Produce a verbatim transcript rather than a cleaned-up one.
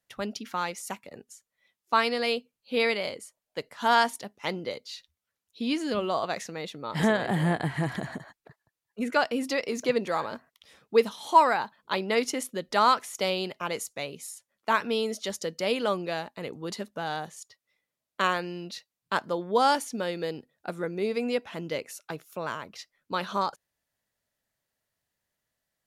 twenty-five seconds. Finally, here it is, the cursed appendage. He uses a lot of exclamation marks. he's got he's do, he's given drama. With horror, I noticed the dark stain at its base. That means just a day longer and it would have burst. And at the worst moment of removing the appendix, I flagged. My heart